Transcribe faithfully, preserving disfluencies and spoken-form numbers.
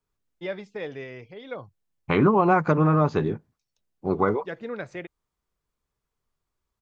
¿Ya viste el de Halo? Halo van a sacar una nueva serie, un juego. Ya tiene una serie.